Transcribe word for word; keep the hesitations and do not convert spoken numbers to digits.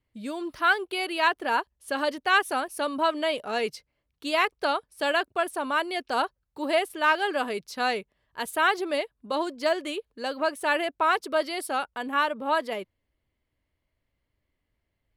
युमथाङ्ग केर यात्रा सहजतासँ सम्भव नहि अछि, किएक तँ सड़क पर सामान्यतः कुहेस लागल रहैत छै आ साँझमे बहुत जल्दी लगभग साढ़े पाँच बजे सँ अन्हार भऽ जाइत।